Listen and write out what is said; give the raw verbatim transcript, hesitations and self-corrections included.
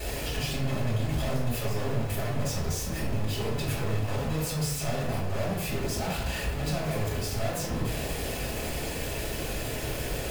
Die Versorgung für Abwasser, das ähnliche die Vernutzungszeiten am Morgen vier bis acht, Mittag elf bis dreizehn Uhr.